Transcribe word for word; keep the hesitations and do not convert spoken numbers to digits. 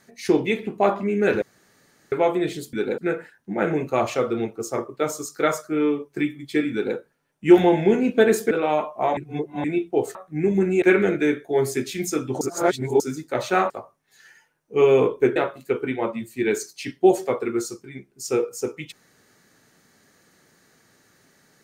și obiectul patimii mele. Ceva vine și îmi spune: nu mai mânca așa de mult, că s-ar putea să-ți crească trigliceridele. Eu mă mâni pe respect la a mâni poftă. Nu mâni termen de consecință duhovnicească, să zic așa, pe ea pică prima din firesc, ci pofta trebuie să, să, să pice